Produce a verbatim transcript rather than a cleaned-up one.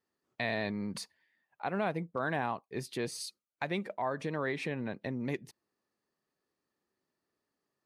And I don't know. I think burnout is just, I think our generation and, and